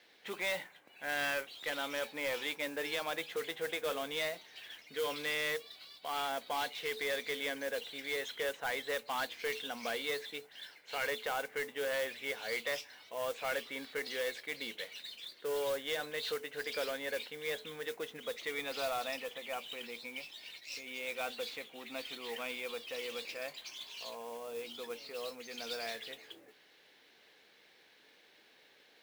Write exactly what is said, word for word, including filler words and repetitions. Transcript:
चुके हैं क्या नाम है अपनी एवरी के अंदर। ये हमारी छोटी छोटी कॉलोनियाँ हैं जो हमने पाँच छः पेयर के लिए हमने रखी हुई है। इसका साइज़ है पाँच फीट लंबाई है इसकी, साढ़े चार फीट जो है इसकी हाइट है और साढ़े तीन फीट जो है इसकी डीप है। तो ये हमने छोटी छोटी कॉलोनियाँ रखी हुई है। इसमें मुझे कुछ बच्चे भी नज़र आ रहे हैं, जैसा कि आपको ये देखेंगे कि ये एक आध बच्चे कूदना शुरू हो गए। ये बच्चा ये बच्चा है और एक दो बच्चे और मुझे नज़र आए थे।